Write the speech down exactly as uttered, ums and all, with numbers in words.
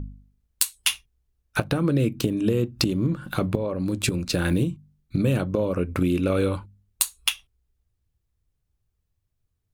Atamo ni i kin lee tim aboro mucung cani, me aboro dwi loyo.